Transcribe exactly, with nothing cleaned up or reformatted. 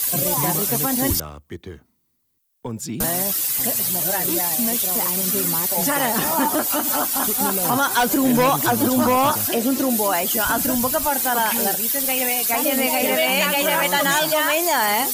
Rica von Cola, bitte. Und Sie? Ich möchte einen Tomaten. Home, el trombó, el trombó és un trombó, això. El trombó que porta la, la Rita és gairebé, gairebé, gairebé, gairebé tan alt com ella, eh?